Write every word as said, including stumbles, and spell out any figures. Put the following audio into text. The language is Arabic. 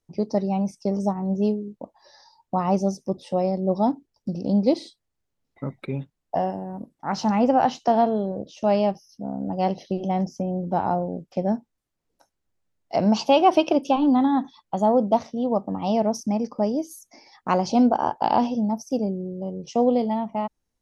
كمبيوتر يعني سكيلز عندي و... وعايزة اظبط شوية اللغة الانجليش. اوكي. آه عشان عايزة بقى اشتغل شوية في مجال فريلانسنج بقى وكده. محتاجة فكرة يعني ان انا ازود دخلي وابقى معايا راس مال كويس علشان بقى اأهل نفسي لل- للشغل اللي انا فعلا